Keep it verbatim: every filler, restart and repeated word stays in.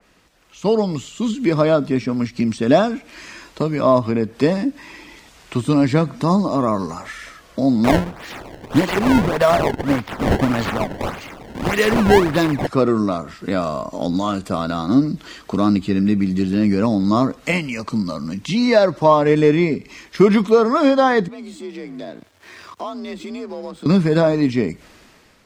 sorumsuz bir hayat yaşamış kimseler tabi ahirette tutunacak dal ararlar. Onlar neleri feda etmek istemezler. Neleri gözden çıkarırlar. Ya Allah Teala'nın Kur'an-ı Kerim'de bildirdiğine göre onlar en yakınlarını, ciğerpareleri, çocuklarını feda etmek isteyecekler. Annesini babasını feda edecek.